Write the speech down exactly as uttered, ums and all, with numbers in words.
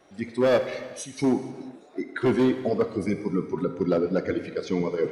Victoire, s'il faut crever, on va crever pour, le, pour, la, pour la, la qualification.